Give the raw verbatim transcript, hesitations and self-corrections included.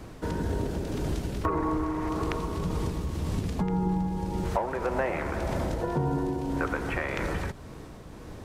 Only the names have been changed.